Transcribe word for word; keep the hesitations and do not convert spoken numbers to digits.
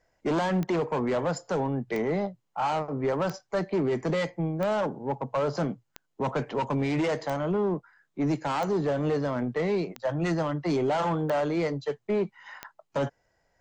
ఇలాంటి ఒక వ్యవస్థ ఉంటే ఆ వ్యవస్థకి వ్యతిరేకంగా ఒక పర్సన్ ఒక ఒక మీడియా ఛానల్ ఇది కాదు జర్నలిజం అంటే, జర్నలిజం అంటే ఇలా ఉండాలి అని చెప్పి